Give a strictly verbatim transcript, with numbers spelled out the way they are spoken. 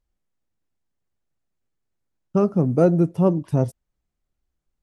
Kankam ben de tam tersi